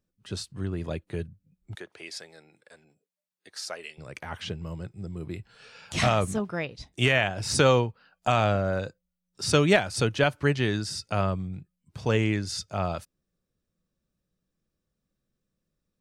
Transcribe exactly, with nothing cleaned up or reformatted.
just really like good good pacing and and exciting like action moment in the movie. Yeah, um, so great. Yeah. So uh, so yeah. So Jeff Bridges um, plays uh,